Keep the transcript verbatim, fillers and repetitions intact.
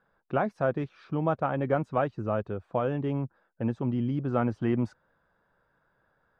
Gleichzeitig schlummerte eine ganz weiche Seite, vor allen Dingen, wenn es um die Liebe seines Lebens